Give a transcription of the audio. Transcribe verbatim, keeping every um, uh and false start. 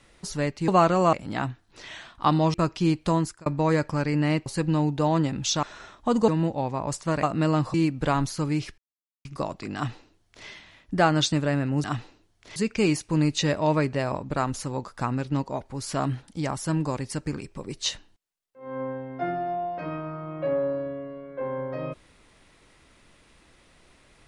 sveti varala penja. A možda i tonska boja klarineta, posebno u donjem ša, odgovorio mu ova ostvarenja melanholiji Brahmsovih godina. Današnje vreme muzike ispunit će ovaj deo Brahmsovog kamernog opusa. Ja sam Gorica Pilipović.